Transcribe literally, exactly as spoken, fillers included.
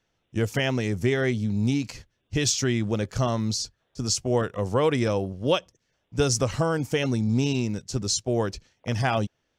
your family a very unique history when it comes to the sport of rodeo. What does the Hearn family mean to the sport, and how